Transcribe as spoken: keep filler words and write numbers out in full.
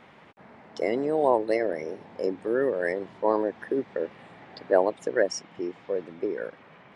Daniel O'Leary, a brewer and former cooper, developed the recipe for the beer.